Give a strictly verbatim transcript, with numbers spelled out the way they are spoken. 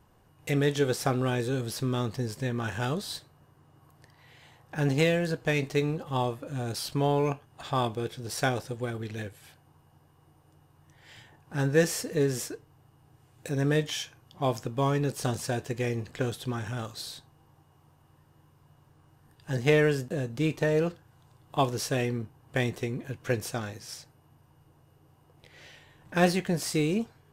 image of a sunrise over some mountains near my house. And here is a painting of a small harbour to the south of where we live. And this is an image of the Boyne at sunset, again close to my house. And here is a detail of the same painting at print size. As you can see,